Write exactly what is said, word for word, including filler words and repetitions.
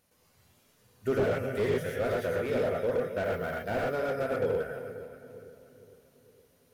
Durant un temps es va servir a la cort d'Ermengarda de Narbona.